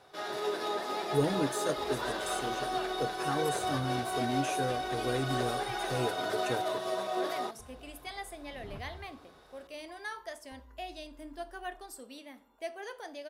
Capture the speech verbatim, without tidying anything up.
Rome accepted the decision, but Palestine, Phoenicia, Arabia, Achaia rejected it. Recordemos que Cristian la señaló legalmente, porque en una ocasión ella intentó acabar con su vida. De acuerdo con Diego